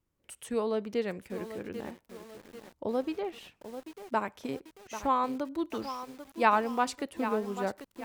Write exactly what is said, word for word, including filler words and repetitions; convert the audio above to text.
tutuyor olabilirim körü körüne. Olabilir. Olabilir. Belki şu anda budur. Yarın başka türlü olacak.